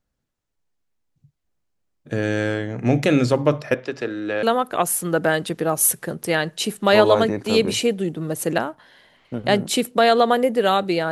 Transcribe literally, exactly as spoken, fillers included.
Ee, mumkin nظبط حتة ال Mayalamak aslında bence biraz sıkıntı. Yani çift Vallahi mayalama değil diye bir tabii. şey duydum mesela. Hı Yani hı. çift mayalama nedir abi yani?